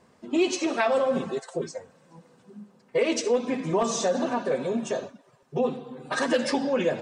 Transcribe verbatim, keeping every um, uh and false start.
Hech kim qabul olmaydi, aytib qo'ysang. Hech kim o'tib ketdi, yozishadi, bir xatirga unutishadi. Bu qadar cho'k bo'lgan.